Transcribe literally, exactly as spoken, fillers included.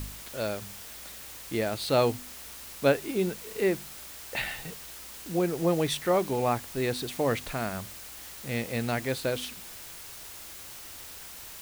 Uh, yeah. So, but you know, if when when we struggle like this as far as time, and, and I guess that's